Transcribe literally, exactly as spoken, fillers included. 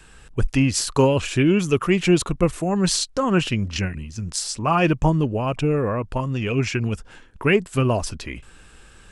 With these skull shoes, the creatures could perform astonishing journeys and slide upon the water or upon the ocean with great velocity.